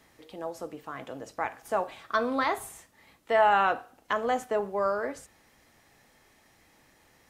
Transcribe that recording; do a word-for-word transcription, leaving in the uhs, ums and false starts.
It can also be found on this product. So unless the unless the words